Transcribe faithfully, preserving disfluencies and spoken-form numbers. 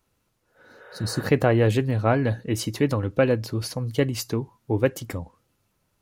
Son secrétariat général est situé dans le Palazzo San Callisto au Vatican.